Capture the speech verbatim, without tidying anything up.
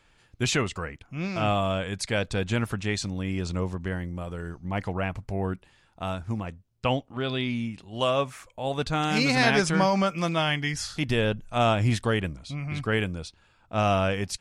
This show is great. Mm. Uh, it's got uh, Jennifer Jason Leigh as an overbearing mother, Michael Rappaport, uh, whom I don't really love all the time. He as an had actor. His moment in the nineties. He did. Uh, he's great in this. Mm-hmm. He's great in this. Uh, it's